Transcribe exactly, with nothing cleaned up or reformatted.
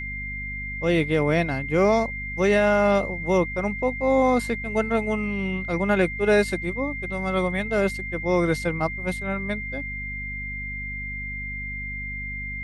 Oye, qué buena. Yo voy a, voy a buscar un poco si es que encuentro algún, alguna lectura de ese tipo que tú me recomiendas, a ver si es que puedo crecer más profesionalmente.